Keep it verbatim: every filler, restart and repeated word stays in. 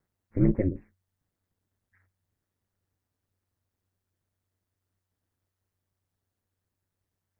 ¿Sí me entiendes?